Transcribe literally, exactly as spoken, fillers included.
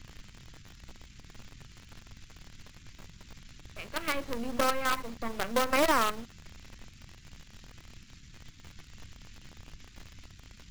Bạn có hay thường đi bơi không? Một tuần bạn bơi mấy lần?